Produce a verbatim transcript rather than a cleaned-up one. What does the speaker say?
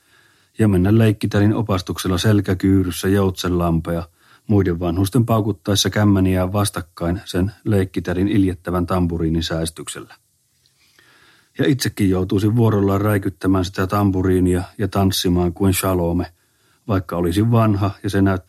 Ja mennä leikkitärin opastuksella selkäkyyryssä joutsenlampea, muiden vanhusten paukuttaessa kämmäniään vastakkain sen leikkitärin iljettävän tamburiinin säästyksellä. Ja itsekin joutuisin vuorollaan räikyttämään sitä tamburiinia ja tanssimaan kuin Shalome, vaikka olisin vanha ja se näyttäisi